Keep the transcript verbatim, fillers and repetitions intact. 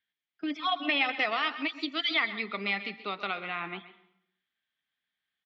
คือชอบแมว แต่ว่าไม่คิดว่าจะอยากอยู่กับแมวติดตัวตลอดเวลาไหม?